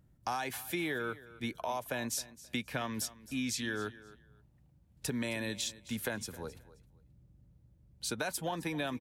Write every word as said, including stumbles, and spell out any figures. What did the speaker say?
I fear the offense becomes easier to manage defensively. So that's one thing that I'm